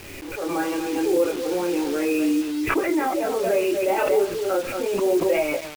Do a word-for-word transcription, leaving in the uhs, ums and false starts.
from Miami, Florida, born and raised. Could not elevate, that was a single that